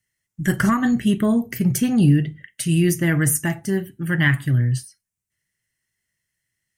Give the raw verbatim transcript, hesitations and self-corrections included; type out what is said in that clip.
The common people continued to use their respective vernaculars.